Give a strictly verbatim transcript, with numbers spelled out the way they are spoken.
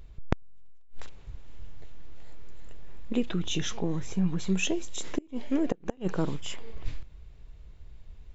летучие школа семь восемь шесть четыре ну и так далее короче